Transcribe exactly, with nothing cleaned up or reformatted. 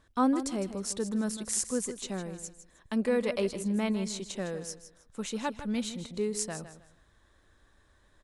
On the table stood the most exquisite cherries, and Gerda ate as many as she chose, for she had permission to do so.